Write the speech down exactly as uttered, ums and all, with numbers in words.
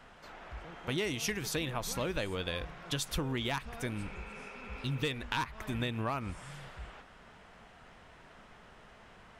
But yeah, you should have seen how slow they were there. Just to react and, and then act and then run.